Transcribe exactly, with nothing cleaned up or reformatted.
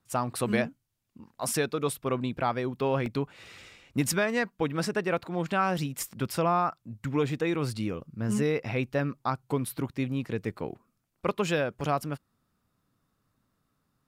sám k sobě. Mm. Asi je to dost podobný právě u toho hejtu. Nicméně pojďme se teď, Radku, možná říct docela důležitý rozdíl mezi mm. hejtem a konstruktivní kritikou. Protože pořád jsme